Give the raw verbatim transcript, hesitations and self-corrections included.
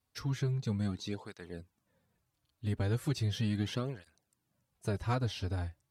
出生就没有机会的人。李白的父亲是一个商人，在他的时代，